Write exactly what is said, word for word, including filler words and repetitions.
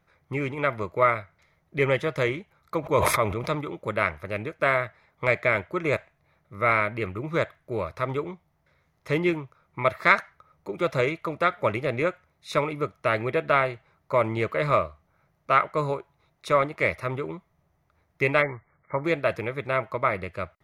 như những năm vừa qua. Điều này cho thấy công cuộc phòng chống tham nhũng của Đảng và Nhà nước ta ngày càng quyết liệt và điểm đúng huyệt của tham nhũng. Thế nhưng, mặt khác cũng cho thấy công tác quản lý nhà nước trong lĩnh vực tài nguyên đất đai còn nhiều kẽ hở, tạo cơ hội cho những kẻ tham nhũng. Tiến Anh, phóng viên Đài Tiếng nói Việt Nam có bài đề cập.